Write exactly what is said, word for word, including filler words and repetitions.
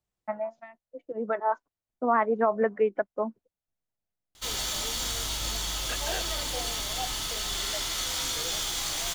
मैंने मैं खुश हुई बड़ा, तुम्हारी जॉब लग गई तब तो।